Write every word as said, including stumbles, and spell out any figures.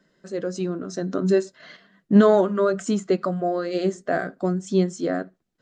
ceros y unos. Entonces, no, no existe como esta conciencia